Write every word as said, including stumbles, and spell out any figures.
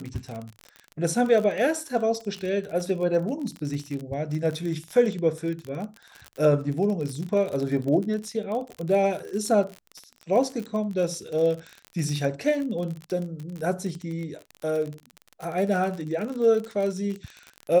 vermietet haben. Und das haben wir aber erst herausgestellt, als wir bei der Wohnungsbesichtigung waren, die natürlich völlig überfüllt war. Ähm, die Wohnung ist super, also wir wohnen jetzt hier auch. Und da ist halt rausgekommen, dass äh, die sich halt kennen und dann hat sich die äh, eine Hand in die andere quasi